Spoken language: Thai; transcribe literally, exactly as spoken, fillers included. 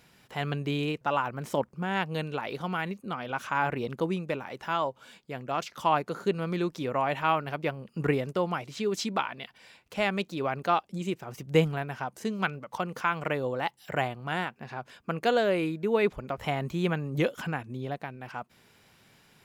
แทนมันดีตลาดมันสดมากเงินไหลเข้ามานิดหน่อยราคาเหรียญก็วิ่งไปหลายเท่าอย่าง Dogecoin ก็ขึ้นมาไม่รู้กี่ร้อยเท่านะครับอย่างเหรียญตัวใหม่ที่ชื่อว่าชิบะเนี่ยแค่ไม่กี่วันก็ ยี่สิบถึงสามสิบ เด้งแล้วนะครับซึ่งมันแบบค่อนข้างเร็วและแรงมากนะครับมันก็เลยด้วยผลตอบแทนที่มันเยอะขนาดนี้แล้วกันนะครับ